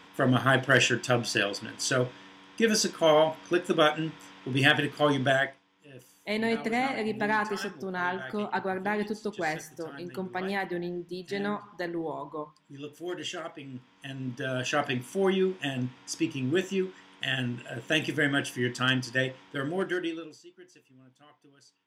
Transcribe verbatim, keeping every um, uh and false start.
from a high-pressure tub salesman. So give us a call, click the button, we'll be happy to call you back. E noi tre, riparati sotto un alco, a guardare tutto questo, in compagnia di un indigeno del luogo. We look forward to shopping and uh, shopping for you and speaking with you. And uh, thank you very much for your time today. There are more dirty little secrets if you want to talk to us.